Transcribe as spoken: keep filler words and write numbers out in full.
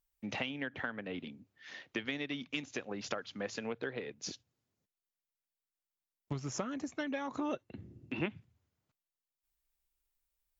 Maintain or terminating. Divinity instantly starts messing with their heads. Was the scientist named Alcott? Mm-hmm.